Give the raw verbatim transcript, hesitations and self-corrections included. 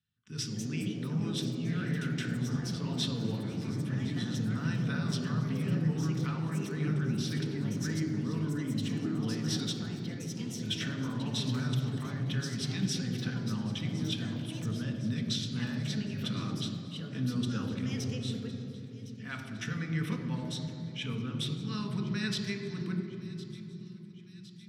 This elite nose and ear air trimmer is also waterproof and uses a nine thousand R P M motor-powered three hundred sixty degree rotary dual blade system. This trimmer also has proprietary skin-safe technology which helps prevent nicks, snags, and tugs in those delicate holes. After trimming your footballs, show them some love with Manscaped Liquid